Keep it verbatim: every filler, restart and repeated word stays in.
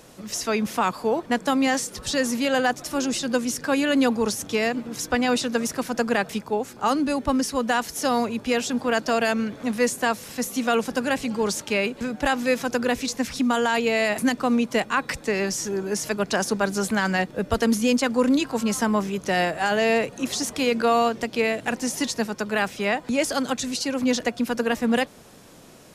w swoim fachu. Natomiast przez wiele lat tworzył środowisko jeleniogórskie, wspaniałe środowisko fotografików. On był pomysłodawcą i pierwszym kuratorem wystaw Festiwalu Fotografii Górskiej. Wyprawy fotograficzne w Himalaje, znakomite akty swego czasu, bardzo znane. Potem zdjęcia górników niesamowite, ale i wszystkie jego takie artystyczne fotografie. Jest on oczywiście również takim fotografem